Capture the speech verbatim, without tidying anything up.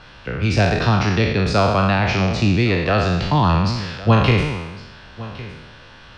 He's had to contradict himself on national T V a dozen times when